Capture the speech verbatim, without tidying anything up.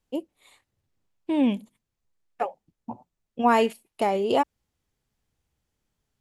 Hmm. Ngoài cái